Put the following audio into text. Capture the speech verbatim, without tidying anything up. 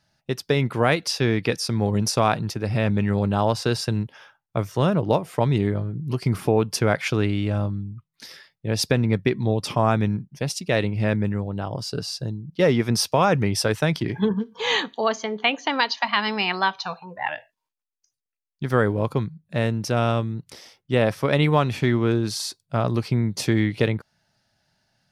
It's been great to get some more insight into the hair mineral analysis, and I've learned a lot from you. I'm looking forward to actually, um, you know, spending a bit more time investigating hair mineral analysis. And yeah, you've inspired me, so thank you. Awesome. Thanks so much for having me. I love talking about it. You're very welcome. And um, yeah, for anyone who was uh, looking to get in